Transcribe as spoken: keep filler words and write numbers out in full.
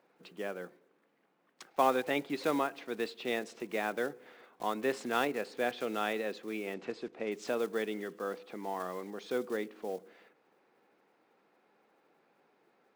together. Father, thank you so much for this chance to gather on this night, a special night as we anticipate celebrating your birth tomorrow, and we're so grateful